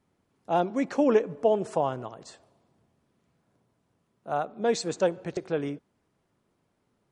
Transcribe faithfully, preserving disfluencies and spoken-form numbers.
Um, we call it bonfire night. Uh, most of us don't particularly